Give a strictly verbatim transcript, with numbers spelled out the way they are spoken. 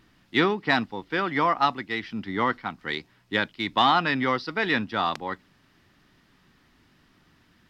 You can fulfill your obligation to your country, yet keep on in your civilian job or...